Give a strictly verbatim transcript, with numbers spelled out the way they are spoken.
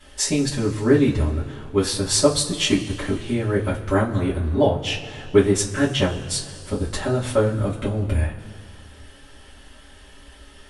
seems to have really done was to substitute the coherer of Bramley and Loch with its adjuncts for the telephone of Dolbear.